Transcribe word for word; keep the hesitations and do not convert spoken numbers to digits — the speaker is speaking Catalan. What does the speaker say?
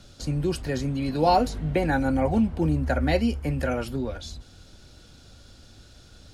Les indústries individuals vénen en algun punt intermedi entre les dues.